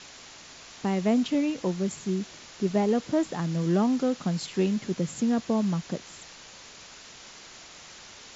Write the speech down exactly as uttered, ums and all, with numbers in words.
By venturing overseas, developers are no longer constrained to the Singapore markets.